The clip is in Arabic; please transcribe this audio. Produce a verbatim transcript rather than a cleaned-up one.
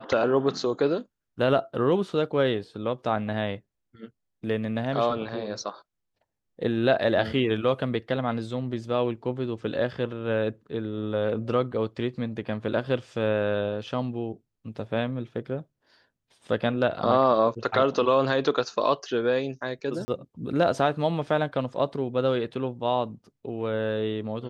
بتاع الروبوتس وكده. لا لا، الروبوتس ده كويس، اللي هو بتاع النهاية، مم. لأن النهاية مش اه النهاية مفهومة. صح. ال- لا مم. الأخير اللي هو كان بيتكلم عن الزومبيز بقى والكوفيد، وفي الآخر آه، ال- الدراج أو التريتمنت كان في الآخر في شامبو، أنت فاهم الفكرة. فكان لا ما اه اه كانش حاجة. افتكرت اللي هو نهايته كانت في قطر باين حاجة كده. بالظبط، لا ساعات ما هم فعلا كانوا في قطر وبدأوا يقتلوا في بعض ويموتوا